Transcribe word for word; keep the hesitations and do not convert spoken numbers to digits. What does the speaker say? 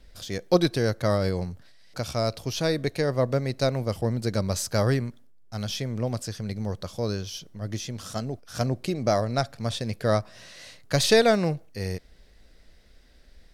שיהיה עוד יותר יקר היום. ככה התחושה היא בקרב הרבה מאיתנו, ואנחנו רואים את זה גם בסקרים, אנשים לא מצליחים לגמור את החודש, מרגישים חנוק, חנוקים בארנק, מה שנקרא. קשה לנו.